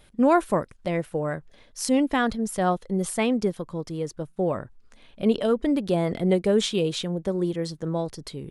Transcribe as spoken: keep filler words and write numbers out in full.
Norfolk, therefore, soon found himself in the same difficulty as before, and he opened again a negotiation with the leaders of the multitude.